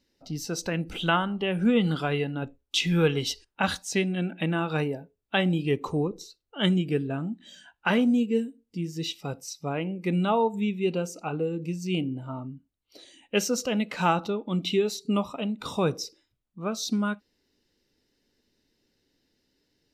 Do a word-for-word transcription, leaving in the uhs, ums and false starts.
Dies ist ein Plan der Höhlenreihe, natürlich. achtzehn in einer Reihe. Einige kurz, einige lang, einige, die sich verzweigen, genau wie wir das alle gesehen haben. Es ist eine Karte und hier ist noch ein Kreuz. Was mag